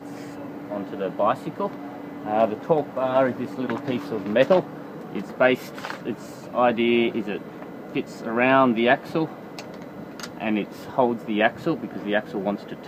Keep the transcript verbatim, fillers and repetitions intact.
onto the bicycle. Uh, the torque bar is this little piece of metal. It's based, its idea is it fits around the axle and it holds the axle because the axle wants to